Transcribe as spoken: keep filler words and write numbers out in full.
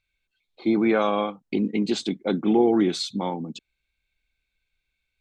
here we are in, in just a, a glorious moment.